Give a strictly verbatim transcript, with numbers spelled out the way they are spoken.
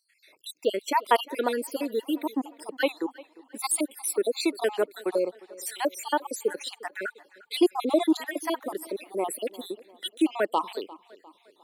त्याच्या कार्यक्रमांचे विविध मुख्य पैलू जसे सुरक्षित रंग पावडर, सुरक्षा व सुरक्षितता आणि मनोरंजनाचा खर्च निघण्यासाठी किंमत आहे.